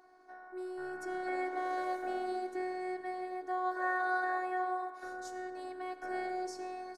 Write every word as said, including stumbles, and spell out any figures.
믿음에 믿음을 더하여 주님의 크신